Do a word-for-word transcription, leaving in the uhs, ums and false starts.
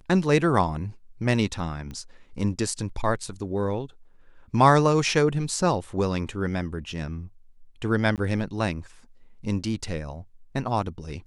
And later on, many times, in distant parts of the world, Marlowe showed himself willing to remember Jim, to remember him at length, in detail, and audibly.